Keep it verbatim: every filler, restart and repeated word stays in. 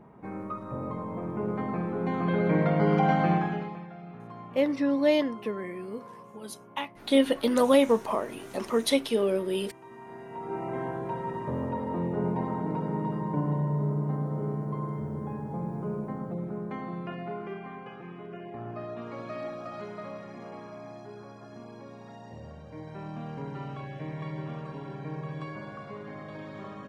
Andrew Landeroux was active in the Labour Party, and particularly